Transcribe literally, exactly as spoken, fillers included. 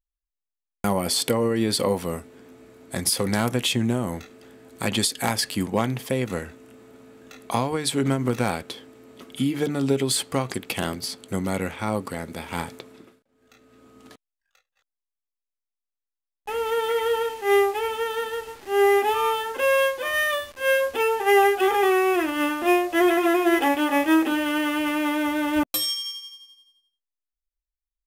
Now our story is over, and so now that you know, I just ask you one favor. Always remember that even a little sprocket counts, no matter how grand the hat.